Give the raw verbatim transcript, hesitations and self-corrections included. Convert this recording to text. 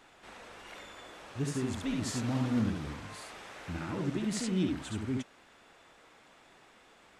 This is B B C One in the Midlands. Now the B B C News with Richard.